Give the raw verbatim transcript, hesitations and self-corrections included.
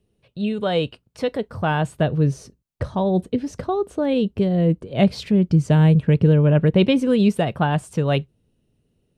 you like took a class that was called, it was called like uh, extra design curricular or whatever. They basically used that class to like